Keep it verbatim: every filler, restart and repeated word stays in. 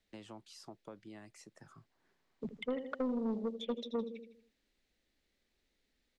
les gens qui sont pas bien, et cetera.